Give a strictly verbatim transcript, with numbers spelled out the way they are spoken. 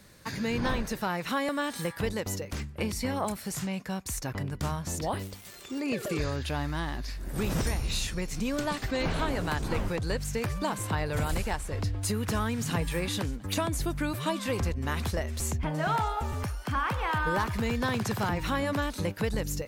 Acme nine to five Higher Matte Liquid Lipstick. Is your office makeup stuck in the past? What? Leave the old dry matte. Refresh with new Lakme Higher Matte Liquid Lipstick plus hyaluronic acid. Two times hydration. Transfer-proof hydrated matte lips. Hello! Hiya! Lakme nine to five Higher Matte Liquid Lipstick.